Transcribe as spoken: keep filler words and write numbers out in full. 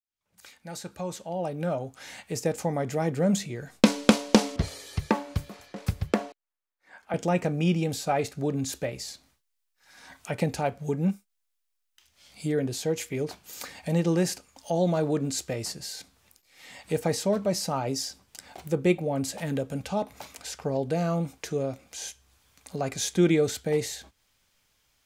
Now suppose all I know is that for my dry drums here, I'd like a medium-sized wooden space. I can type wooden here in the search field and it'll list all my wooden spaces. If I sort by size, the big ones end up on top, scroll down to a like a studio space,